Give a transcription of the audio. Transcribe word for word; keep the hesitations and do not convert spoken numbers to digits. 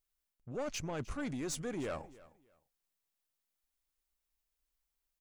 Watch my previous video.